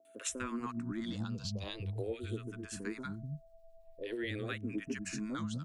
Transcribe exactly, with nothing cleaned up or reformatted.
Dost thou not really understand the causes of the disfavor? Every enlightened Egyptian knows them.